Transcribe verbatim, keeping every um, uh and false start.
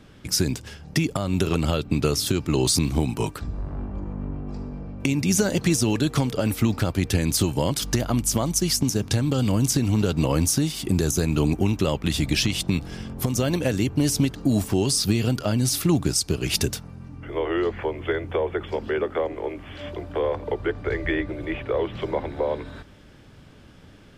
sind. Die anderen halten das für bloßen Humbug. In dieser Episode kommt ein Flugkapitän zu Wort, der am zwanzigsten September neunzehnhundertneunzig in der Sendung Unglaubliche Geschichten von seinem Erlebnis mit U F Os während eines Fluges berichtet. In einer Höhe von zehntausendsechshundert Meter kamen uns ein paar Objekte entgegen, die nicht auszumachen waren.